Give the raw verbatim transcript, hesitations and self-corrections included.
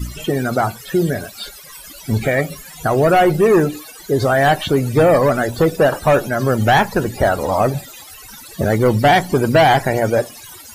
in about two minutes. Okay? Now what I do is I actually go and I take that part number and back to the catalog, and I go back to the back. I have that